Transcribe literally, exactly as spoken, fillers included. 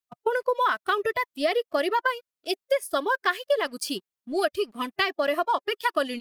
ଆପଣଙ୍କୁ ମୋ ଆକାଉଣ୍ଟଟା ତିଆରି କରିବା ପାଇଁ ଏତେ ସମୟ କାହିଁକି ଲାଗୁଛି? ମୁଁ ଏଠି ଘଣ୍ଟାଏ ପରେ ହବ ଅପେକ୍ଷା କଲିଣି!